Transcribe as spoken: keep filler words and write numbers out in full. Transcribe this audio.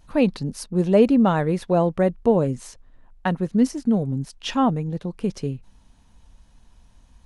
acquaintance with Lady Myrie's well-bred boys, and with Missus Norman's charming little Kitty.